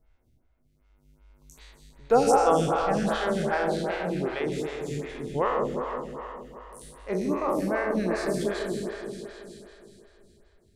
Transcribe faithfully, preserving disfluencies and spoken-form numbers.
Does um, cancer have any relation to the world? If you are American citizen,